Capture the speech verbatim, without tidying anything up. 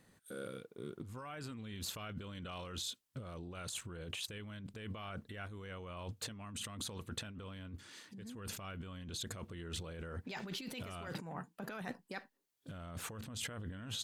Uh, Verizon leaves five billion dollars uh, less rich. They went, they bought Yahoo A O L. Tim Armstrong sold it for ten billion dollars. Mm-hmm. It's worth five billion dollars just a couple years later. Yeah, which you think uh, is worth more, but go ahead. Yep. Uh, fourth most traffic internet.